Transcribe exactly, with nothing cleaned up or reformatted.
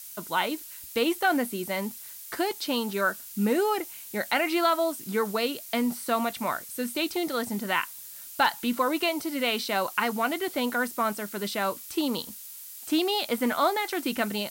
of life based on the seasons could change your mood, your energy levels, your weight, and so much more. So stay tuned to listen to that. But before we get into today's show, I wanted to thank our sponsor for the show, Teami. Teami is an all-natural tea company